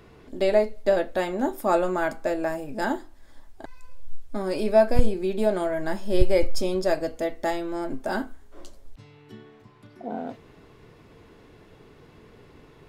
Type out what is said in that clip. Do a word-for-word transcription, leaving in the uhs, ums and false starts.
Daylight ಟೈಮ್ನ follow ಮಾಡ್ತಾ ಇಲ್ಲ ಈಗ. ಇವಾಗ ಈ ವಿಡಿಯೋ ನೋಡೋಣ ಹೇಗೆ ಚೇಂಜ್ ಆಗುತ್ತೆ ಟೈಮು ಅಂತ.